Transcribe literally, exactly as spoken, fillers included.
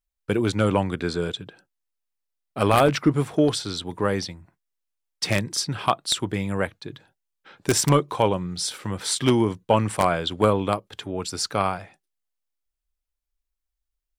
but it was no longer deserted. A large group of horses were grazing. Tents and huts were being erected. The smoke columns from a slew of bonfires welled up towards the sky.